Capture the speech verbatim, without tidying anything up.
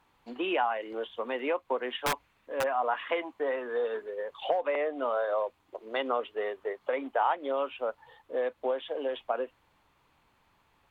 día en nuestro medio, por eso eh, a la gente de, de joven o, o menos de, de treinta años, eh, pues les parece